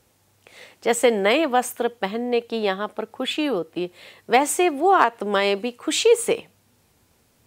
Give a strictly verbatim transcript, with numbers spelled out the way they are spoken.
जैसे नए वस्त्र पहनने की यहाँ पर खुशी होती है, वैसे वो आत्माएं भी खुशी से